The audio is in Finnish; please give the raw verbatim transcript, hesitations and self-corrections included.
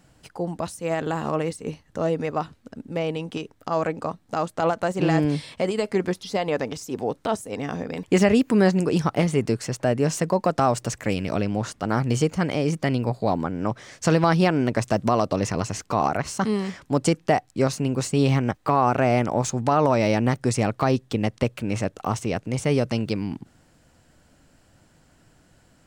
kumpas siellä olisi toimiva meininki aurinko taustalla. Tai silleen, mm. että et itse kyllä pystyi sen jotenkin sivuuttaa siinä ihan hyvin. Ja se riippui myös niinku ihan esityksestä, että jos se koko taustaskriini oli mustana, niin sit hän ei sitä niinku huomannut. Se oli vaan hienon näköistä, että valot oli sellaisessa kaaressa. Mm. Mutta sitten jos niinku siihen kaareen osui valoja ja näkyi siellä kaikki ne tekniset asiat, niin se jotenkin...